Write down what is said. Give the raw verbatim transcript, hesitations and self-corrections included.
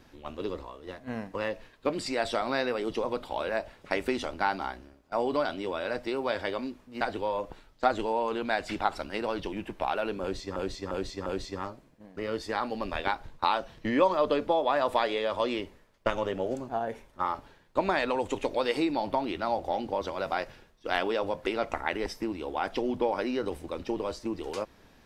揾到呢個台嘅啫。嗯、OK， 咁事實上咧，你話要做一個台咧係非常艱難嘅。有好多人以為咧，屌喂係咁揸住個揸住個啲咩自拍神器都可以做 YouTuber 啦，你咪去試下去試下去試下去試下，你去試下冇問題㗎嚇。如果有對波或者有塊嘢嘅可以，但係我哋冇啊嘛。係啊，咁係陸陸續續，我哋希望當然啦，我講過上個禮拜誒會有個比較大啲嘅 studio 或者租多喺呢一度附近租多個 studio 啦。